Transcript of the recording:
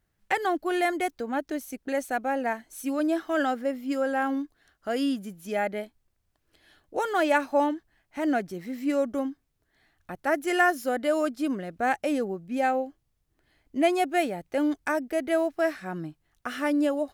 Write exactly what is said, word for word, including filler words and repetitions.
Enɔ ŋku lém ɖe tomatosi kple sabala siwo nye xɔlɔ̃ veviwo la ŋu ɣeyiɣi didi aɖe. Wonɔ ya xɔm henɔ dze viviwo ɖom. Atadi la zɔ ɖe wo dzi mlɔeba eye wòbia wo nenye be yeate ŋu age ɖe woƒe hame ahanye wo